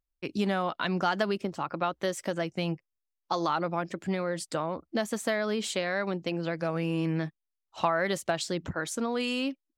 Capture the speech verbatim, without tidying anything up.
You know, I'm glad that we can talk about this because I think a lot of entrepreneurs don't necessarily share when things are going hard, especially personally.